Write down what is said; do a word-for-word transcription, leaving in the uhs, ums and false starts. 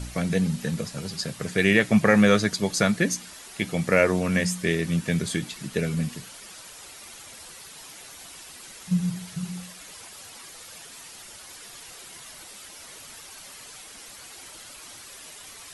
fan de Nintendo, ¿sabes? O sea, preferiría comprarme dos Xbox antes que comprar un este Nintendo Switch, literalmente.